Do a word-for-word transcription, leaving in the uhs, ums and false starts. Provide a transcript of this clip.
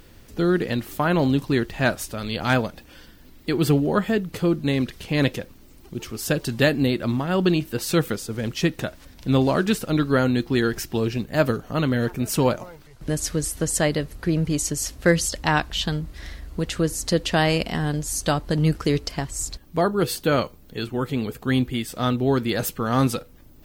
Third and final nuclear test on the island. It was a warhead codenamed Kanikin, which was set to detonate a mile beneath the surface of Amchitka in the largest underground nuclear explosion ever on American soil. This was the site of Greenpeace's first action, which was to try and stop a nuclear test. Barbara Stowe is working with Greenpeace on board the Esperanza.